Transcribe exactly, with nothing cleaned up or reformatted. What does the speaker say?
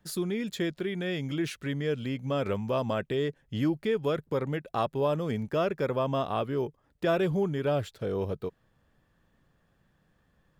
Sunil છેત્રીને English premier લીગમાં રમવા માટે UK. Work permit આપવાનો ઇન્કાર કરવામાં આવ્યો ત્યારે હું નિરાશ થયો હતો.